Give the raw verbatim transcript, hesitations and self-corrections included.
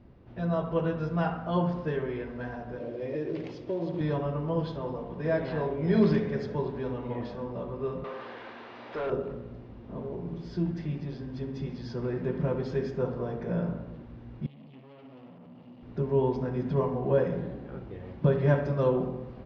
And uh, but it is not of theory and math. It, it's supposed to be on an emotional level. The actual yeah, yeah. music is supposed to be on an emotional yeah. level. The, the uh, Sue teachers and gym teachers, so they, they probably say stuff like, uh, you, you learn the rules and then you throw them away. Okay. But you have to know